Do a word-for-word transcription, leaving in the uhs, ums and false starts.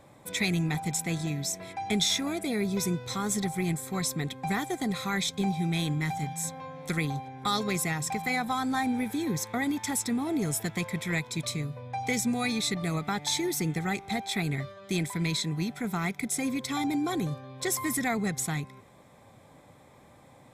training methods they use ensure they are using positive reinforcement rather than harsh, inhumane methods. Three, always ask if they have online reviews or any testimonials that they could direct you to. There's more you should know about choosing the right pet trainer. The information we provide could save you time and money. Just visit our website,